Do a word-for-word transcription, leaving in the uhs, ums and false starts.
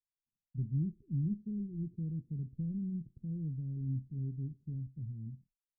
The group initially recorded for the prominent power violence label Slaughterhound.